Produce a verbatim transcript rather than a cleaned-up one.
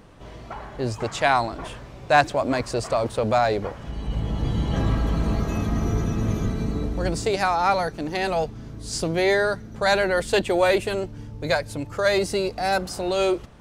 is the challenge. That's what makes this dog so valuable. We're going to see how Eyler can handle severe predator situation. We got some crazy, absolute